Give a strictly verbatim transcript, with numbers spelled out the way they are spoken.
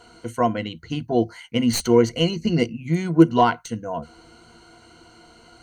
from, any people, any stories, anything that you would like to know?